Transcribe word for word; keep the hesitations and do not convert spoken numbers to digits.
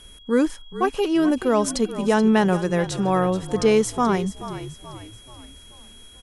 Ruth, why can't you and the girls take the young men over there tomorrow if the day is fine?